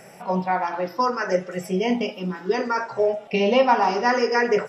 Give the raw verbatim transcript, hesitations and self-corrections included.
contra la reforma del presidente Emmanuel Macron que eleva la edad legal de